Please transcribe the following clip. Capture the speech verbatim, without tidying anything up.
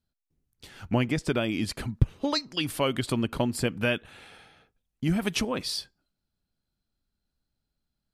My guest today is completely focused on the concept that you have a choice.